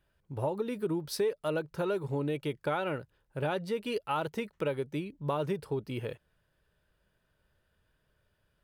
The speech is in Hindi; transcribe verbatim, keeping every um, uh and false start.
भौगोलिक रूप से अलग थलग होने के कारण राज्य की आर्थिक प्रगति बाधित होती है।